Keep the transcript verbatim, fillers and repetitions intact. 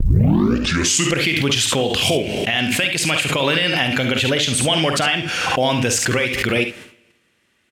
Your super hit, which is called Home. And thank you so much for calling in, and congratulations one more time on this great, great